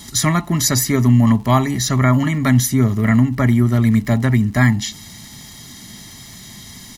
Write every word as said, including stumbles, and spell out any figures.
són la concessió d'un monopoli sobre una invenció durant un període limitat de vint anys.